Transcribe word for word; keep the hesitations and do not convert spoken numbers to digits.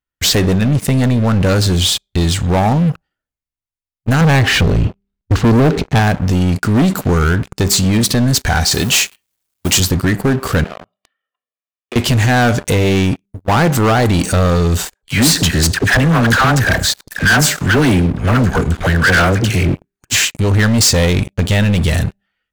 say that anything anyone does is, is wrong? Not actually. If we look at the Greek word that's used in this passage, which is the Greek word krino, it can have a wide variety of usages depending on the context. And that's really one important point right out of the gate, which you'll hear me say again and again.